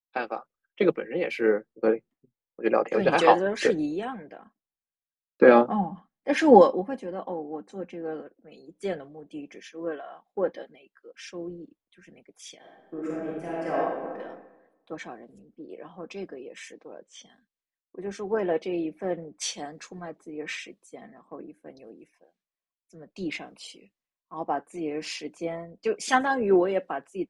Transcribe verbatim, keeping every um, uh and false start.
看法，这个本身也是一个我觉得聊天，我觉得还好。你觉得是一样的？对啊。哦，但是我我会觉得，哦，我做这个每一件的目的只是为了获得那个收益，就是那个钱。比如说那家教获得多少人民币，然后这个也是多少钱，我就是为了这一份钱出卖自己的时间，然后一份又一份这么递上去。然后把自己的时间，就相当于我也把自己